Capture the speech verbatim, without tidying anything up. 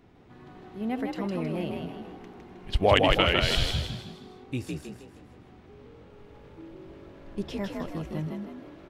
You never, you never told me your name. name. It's Whitey Face. Ethan. Ethan. Be careful, Be careful Ethan. Ethan.